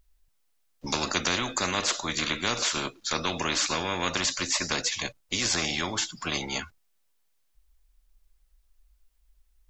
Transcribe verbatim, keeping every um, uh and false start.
Благодарю канадскую делегацию за добрые слова в адрес Председателя и за ее выступление.